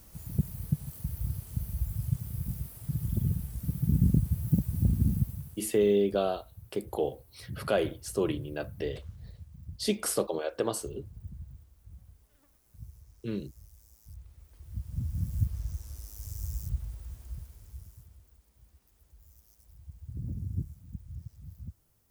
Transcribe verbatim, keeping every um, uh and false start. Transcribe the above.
異性が結構深いストーリーになって、シックスとかもやってます？うん。